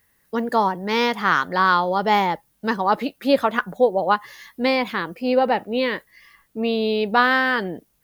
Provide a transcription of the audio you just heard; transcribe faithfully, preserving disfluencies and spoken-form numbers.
วันก่อนแม่ถามเราว่าแบบ หมายความว่า พี่ พี่เขาถาม พูดบอกว่า "แม่ถามพี่ว่าแบบเนี่ย มีบ้าน